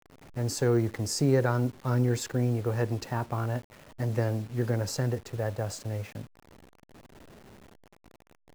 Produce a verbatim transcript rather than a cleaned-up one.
And so you can see it on, on your screen. You go ahead and tap on it, and then you're going to send it to that destination.